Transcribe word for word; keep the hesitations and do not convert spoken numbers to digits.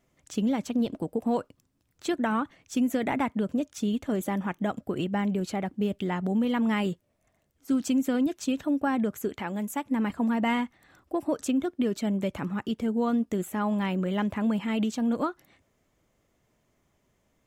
chính là trách nhiệm của Quốc hội. Trước đó, chính giới đã đạt được nhất trí thời gian hoạt động của Ủy ban điều tra đặc biệt là bốn mươi lăm ngày. Dù chính giới nhất trí thông qua được dự thảo ngân sách năm hai không hai ba, Quốc hội chính thức điều trần về thảm họa Itaewon từ sau ngày mười lăm tháng mười hai đi chăng nữa,